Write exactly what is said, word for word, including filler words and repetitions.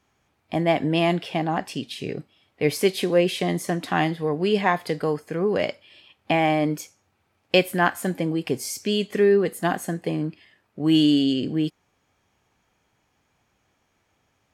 and that man cannot teach you. There's situations sometimes where we have to go through it, and it's not something we could speed through. It's not something we we